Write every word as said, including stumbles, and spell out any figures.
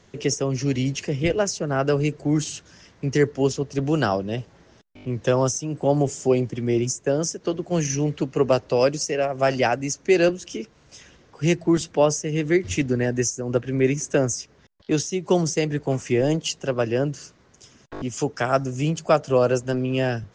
questão jurídica relacionada ao recurso interposto ao tribunal, né? Então, assim como foi em primeira instância, todo o conjunto probatório será avaliado e esperamos que o recurso possa ser revertido, né, a decisão da primeira instância. Eu sigo, como sempre, confiante, trabalhando e focado vinte e quatro horas na minha